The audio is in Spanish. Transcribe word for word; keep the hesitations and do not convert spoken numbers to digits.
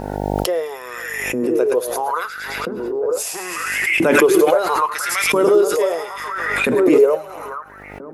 ¿Qué? ¿Que te acostumbras? ¿Te acostumbras? Lo que sí me acuerdo es que, que me pidieron